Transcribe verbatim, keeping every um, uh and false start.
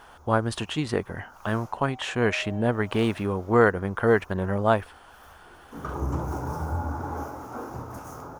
Why, Mister Cheesacre, I am quite sure she never gave you a word of encouragement in her life.